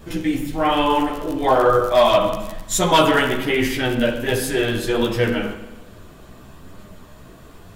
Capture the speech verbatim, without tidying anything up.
to be thrown, or um, some other indication that this is illegitimate